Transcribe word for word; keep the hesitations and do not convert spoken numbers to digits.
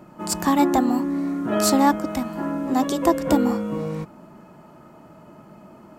疲れても辛くても泣きたくても